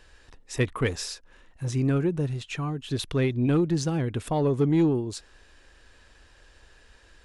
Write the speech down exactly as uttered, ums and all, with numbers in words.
said Chris, as he noted that his charge displayed no desire to follow the mules.